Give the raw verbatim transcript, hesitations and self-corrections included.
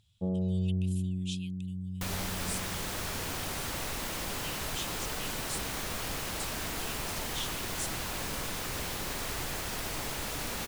The moment before she had been a woman of the soul. Later she was able to speak to her gaze and she had spoken.